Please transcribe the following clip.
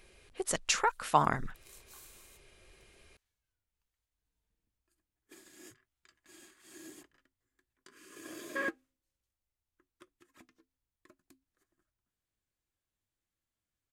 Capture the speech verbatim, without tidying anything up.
It's a truck farm.